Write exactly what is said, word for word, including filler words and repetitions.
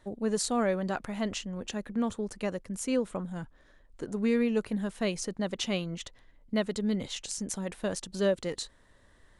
with a sorrow and apprehension which I could not altogether conceal from her, that the weary look in her face had never changed, never diminished since I had first observed it.